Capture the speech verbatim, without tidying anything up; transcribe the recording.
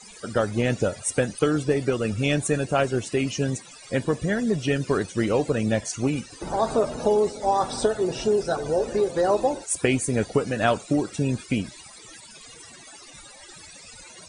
Garganta spent Thursday building hand sanitizer stations and preparing the gym for its reopening next week. Also close off certain machines that won't be available. Spacing equipment out fourteen feet.